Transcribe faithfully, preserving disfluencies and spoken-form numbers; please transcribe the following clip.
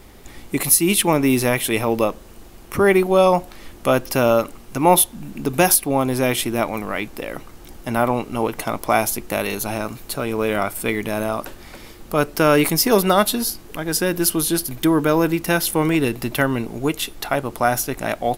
You can see each one of these actually held up pretty well, but uh, the most, the best one is actually that one right there. And I don't know what kind of plastic that is. I'll tell you later. I figured that out. But uh, you can see those notches. Like I said, this was just a durability test for me to determine which type of plastic I